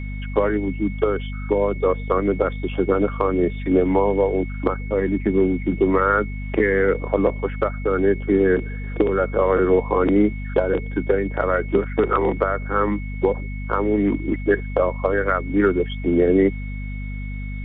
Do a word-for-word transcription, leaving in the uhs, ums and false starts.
کاری وجود داشت با داستان بسته شدن خانه سینما و اون مسائلی که به وجود اومد که حالا خوشبختانه توی دولت آقای روحانی در ابتدا این توجه شد، اما بعد هم با همون مصداق‌های قبلی رو داشتیم. یعنی